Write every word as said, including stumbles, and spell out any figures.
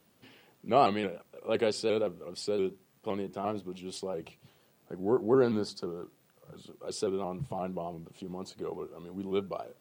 No, I mean, like I said, I've, I've said it plenty of times, but just like, like we're we're in this to. I said it on Feinbaum a few months ago, but I mean, we live by it.